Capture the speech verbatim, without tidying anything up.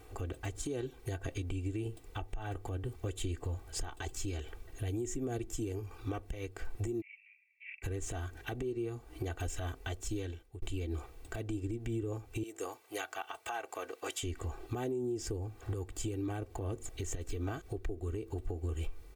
kod achiel nyaka e digri apar kod ochiko sa achiel. Ranyisi mar chieng' mapek dhi kare sa abiriyo nyaka sa achiel otieno. Ka digri biro idho nyaka apar kod ochiko. Mani nyiso dok chien mar koth e sache ma opogore opogore.